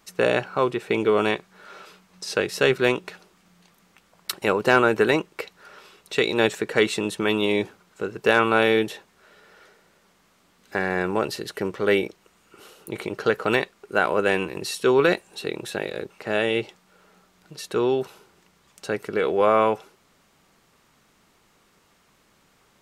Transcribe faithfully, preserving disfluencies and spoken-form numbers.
there, hold your finger on it, say save link. It will download the link. Check your notifications menu for the download, and once it's complete you can click on it. That will then install it, so you can say OK, install, take a little while.